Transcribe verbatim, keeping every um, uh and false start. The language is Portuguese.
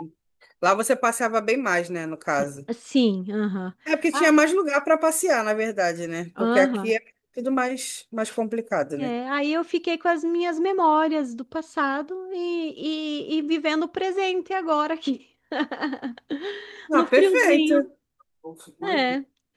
Lá você passeava bem mais, né, no caso. Sim, aham. É porque tinha mais lugar para passear, na verdade, né? Porque aqui Aham. é tudo mais, mais complicado, né? É, aí eu fiquei com as minhas memórias do passado e, e, e vivendo o presente agora aqui. Ah, No friozinho. perfeito. É.